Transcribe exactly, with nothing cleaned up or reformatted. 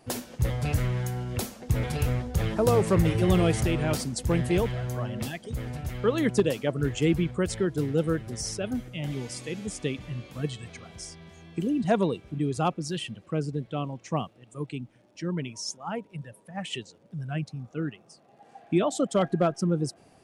Hello from the Illinois State House in Springfield. I'm Brian Mackey. Earlier today, Governor J B. Pritzker delivered his seventh annual State of the State and Budget Address. He leaned heavily into his opposition to President Donald Trump, invoking Germany's slide into fascism in the nineteen thirties. He also talked about some of his